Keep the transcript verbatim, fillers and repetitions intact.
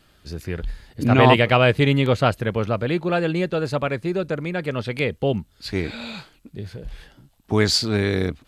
Es decir, esta no. peli que acaba de decir Íñigo Sastre, pues la película del nieto desaparecido termina que no sé qué, ¡pum! Sí. Dice... Pues eh,